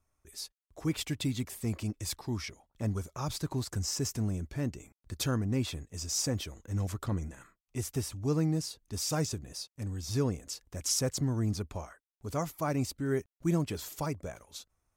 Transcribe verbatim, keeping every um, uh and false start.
Quick strategic thinking is crucial, and with obstacles consistently impending, determination is essential in overcoming them. It's this willingness, decisiveness, and resilience that sets Marines apart. With our fighting spirit, we don't just fight battles,